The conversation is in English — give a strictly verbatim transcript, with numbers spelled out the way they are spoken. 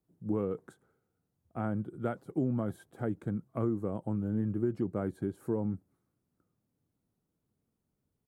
works, and that's almost taken over on an individual basis from